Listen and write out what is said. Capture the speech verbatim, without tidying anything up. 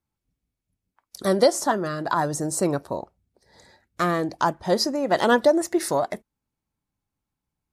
And this time around, I was in Singapore and I'd posted the event, and I've done this before.